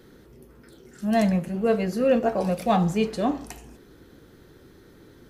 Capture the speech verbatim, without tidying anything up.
Naona nimevrigua vizuri mpaka umekuwa mzito.